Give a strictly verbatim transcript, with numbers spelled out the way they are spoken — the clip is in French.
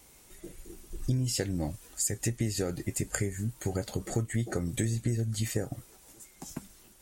Initialement, cet épisode était prévu pour être produit comme deux épisodes différents.